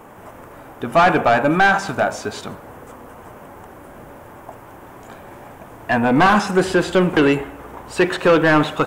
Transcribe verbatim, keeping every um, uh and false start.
divided by the mass of that system. And the mass of the system, really, six kilograms plus